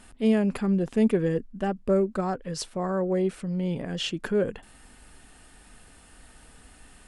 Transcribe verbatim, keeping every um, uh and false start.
And come to think of it, that boat got as far away from me as she could.